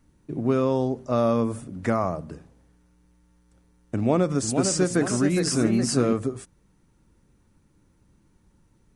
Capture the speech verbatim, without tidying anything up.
will of God. And one of the specific, one of the specific reasons, reasons of